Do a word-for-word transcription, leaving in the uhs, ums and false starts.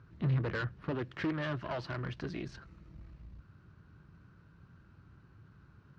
inhibitor for the treatment of Alzheimer's disease.